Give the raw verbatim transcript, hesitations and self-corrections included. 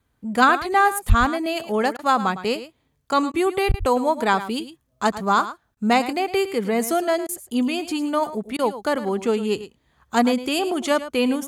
ગાંઠના સ્થાનને ઓળખવા માટે કમ્પ્યુટેડ ટોમોગ્રાફી અથવા મેગ્નેટિક રેઝોનન્સ ઇમેજિંગનો ઉપયોગ કરવો જોઈએ અને તે મુજબ તેનું